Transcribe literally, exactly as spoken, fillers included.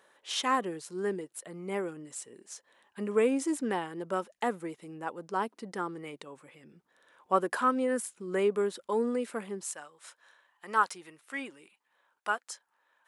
shatters limits and narrownesses, and raises man above everything that would like to dominate over him, while the communist labors only for himself, and not even freely, but